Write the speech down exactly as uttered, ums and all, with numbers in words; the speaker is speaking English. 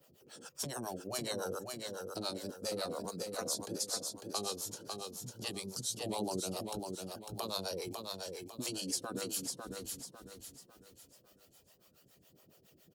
figure a way, a way, um, they are on the precipice of, of getting swallowed up by the sort of, sort of,